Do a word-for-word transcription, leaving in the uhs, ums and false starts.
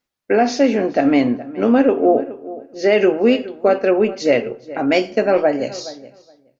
Plaça Ajuntament, número u, zero vuit quatre vuit zero, Ametlla del Vallès.